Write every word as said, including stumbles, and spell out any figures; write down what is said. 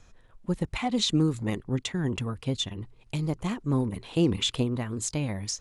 With a pettish movement, returned to her kitchen, and at that moment Hamish came downstairs.